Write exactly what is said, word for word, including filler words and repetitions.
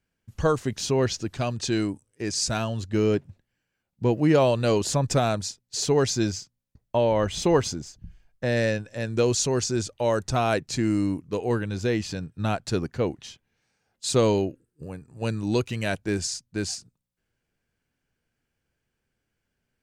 perfect source to come to. It sounds good, but we all know sometimes sources are sources, and and those sources are tied to the organization, not to the coach. So when when looking at this this